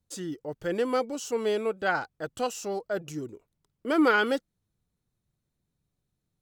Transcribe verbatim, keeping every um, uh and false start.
ti ɔpanima bosome no da ɛtɔ so aduonu. Me maame